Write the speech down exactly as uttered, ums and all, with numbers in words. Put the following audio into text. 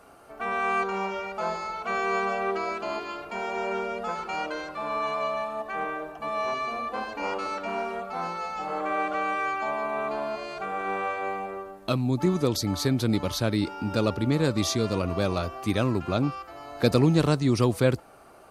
Amb motiu del cinc-cents aniversari de la primera edició de la novel·la Tirant lo blanc, Catalunya Ràdio us ha ofert